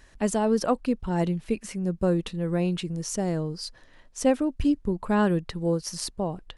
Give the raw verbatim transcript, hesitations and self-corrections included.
As I was occupied in fixing the boat and arranging the sails, several people crowded towards the spot.